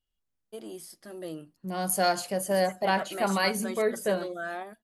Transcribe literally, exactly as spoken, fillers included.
Ter isso também. Nossa, eu acho que essa é a Você pega, prática mexe mais bastante no importante. celular.